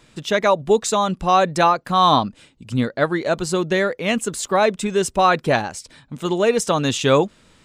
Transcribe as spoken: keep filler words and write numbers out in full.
to check out books on pod dot com. You can hear every episode there and subscribe to this podcast. And for the latest on this show,